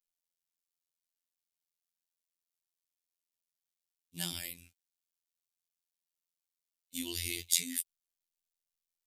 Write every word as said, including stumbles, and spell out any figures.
Nine. You will hear two.